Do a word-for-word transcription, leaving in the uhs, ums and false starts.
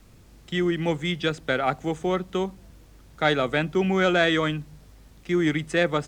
kiui movigas per aquaforto, kai la ventummueleioin, kiui ricevas